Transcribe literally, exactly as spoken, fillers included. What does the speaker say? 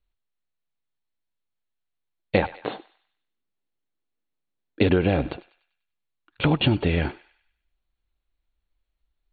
ett. Är du rädd? Klart jag inte är.